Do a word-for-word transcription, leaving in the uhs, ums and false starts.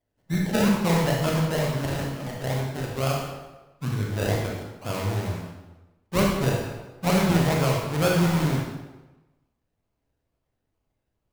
You can call the husband man and thank the block to the day of Halloween. What's this? What is your hang up?